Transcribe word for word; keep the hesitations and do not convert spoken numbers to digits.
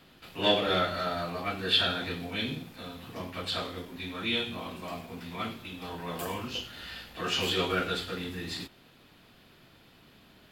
L'obra eh, la van deixar en aquest moment, eh, tothom pensava que continuarien, no, no han continuat, i per les raons, però això els ha obert expedient de disciplina.